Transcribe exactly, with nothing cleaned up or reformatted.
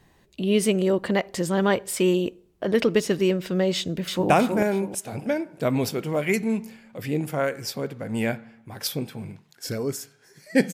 using your connectors, I might see a little bit of the information before. Stuntman, Stuntman, da muss man drüber reden. Auf jeden Fall ist heute bei mir Max von Thun. Servus.